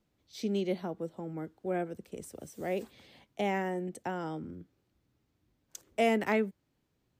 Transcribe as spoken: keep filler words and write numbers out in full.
she needed help with homework, wherever the case was, right? And um, and I